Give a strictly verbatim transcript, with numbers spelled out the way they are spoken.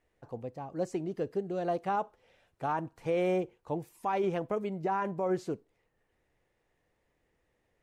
ของพระเจ้าและสิ่งนี้เกิดขึ้นด้วยอะไรครับการเทของไฟแห่งพระวิญญาณบริสุทธิ์